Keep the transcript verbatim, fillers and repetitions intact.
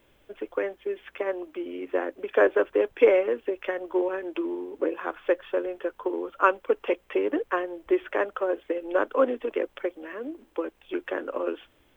Consequences can be that because of their peers, they can go and do, well, have sexual intercourse unprotected, and this can cause them not only to get pregnant, but you can also